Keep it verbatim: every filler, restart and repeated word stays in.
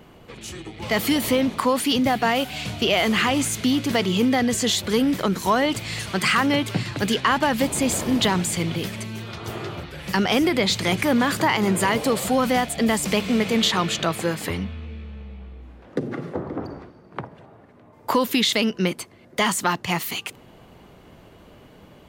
Dafür filmt Kofi ihn dabei, wie er in Highspeed über die Hindernisse springt und rollt und hangelt und die aberwitzigsten Jumps hinlegt. Am Ende der Strecke macht er einen Salto vorwärts in das Becken mit den Schaumstoffwürfeln. Kofi schwenkt mit. Das war perfekt.